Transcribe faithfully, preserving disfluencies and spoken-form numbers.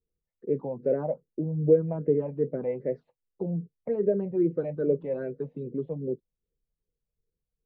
Encontrar un buen material de pareja es completamente diferente a lo que era antes, incluso mucho